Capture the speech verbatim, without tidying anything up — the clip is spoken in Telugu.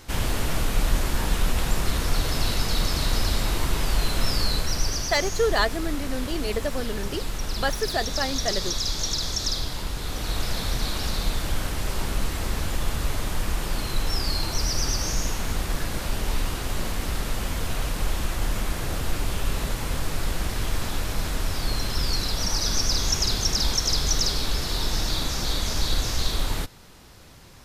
తరచూ రాజమండ్రి నుండి నిడదవోలు నుండి బస్సు సదుపాయం కలదు.